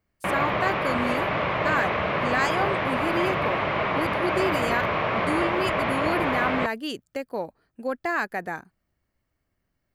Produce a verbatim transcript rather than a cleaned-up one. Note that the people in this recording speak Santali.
ᱥᱟᱶᱛᱟ ᱠᱟᱹᱢᱤᱭᱟᱹ ᱟᱨ ᱞᱟᱭᱚᱝ ᱩᱭᱦᱟᱹᱨᱤᱭᱟᱹ ᱠᱚ ᱦᱩᱫᱽᱦᱩᱫᱤ ᱨᱮᱭᱟᱜ ᱫᱩᱞᱢᱤᱫ ᱨᱩᱣᱟᱹᱲ ᱧᱟᱢ ᱞᱟᱹᱜᱤᱫ ᱛᱮᱠᱚ ᱜᱚᱴᱟ ᱟᱠᱟᱫᱟ ᱾